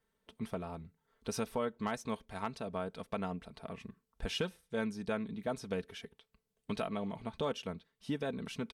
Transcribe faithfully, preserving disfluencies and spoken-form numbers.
und verladen. Das erfolgt meist noch per Handarbeit auf Bananenplantagen. Per Schiff werden sie dann in die ganze Welt geschickt. Unter anderem auch nach Deutschland. Hier werden im Schnitt